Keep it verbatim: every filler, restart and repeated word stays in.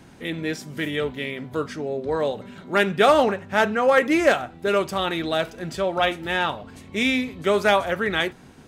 in this video game virtual world. Rendon had no idea that Otani left until right now. He goes out every night